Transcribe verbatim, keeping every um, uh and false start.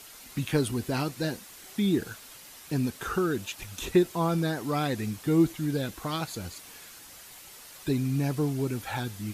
Because without that fear and the courage to get on that ride and go through that process, they never would have had the